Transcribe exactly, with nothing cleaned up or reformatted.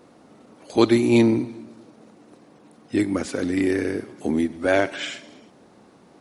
خود این یک مسئله امیدبخش